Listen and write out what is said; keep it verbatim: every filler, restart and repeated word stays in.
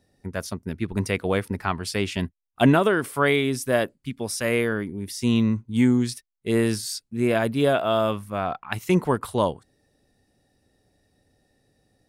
I think that's something that people can take away from the conversation. Another phrase that people say or we've seen used is the idea of, uh, I think we're close.